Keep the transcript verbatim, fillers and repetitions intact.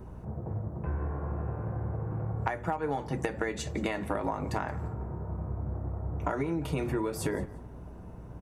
I probably won't take that bridge again for a long time. Armin came through Worcester